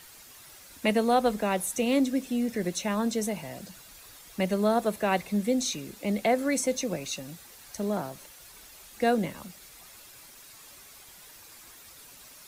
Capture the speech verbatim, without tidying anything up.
May the love of God stand with you through the challenges ahead. May the love of God convince you in every situation to love. Go now.